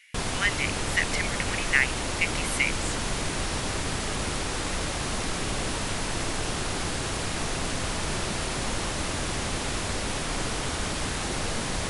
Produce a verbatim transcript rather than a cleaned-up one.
Monday, September twenty-ninth, fifty-six.